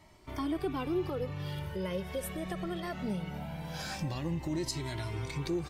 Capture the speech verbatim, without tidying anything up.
তাহলে ওকে বারণ করো, লাইফ রিস্ক নিয়ে তো কোনো লাভ নেই। বারণ করেছি ম্যাডাম, কিন্তু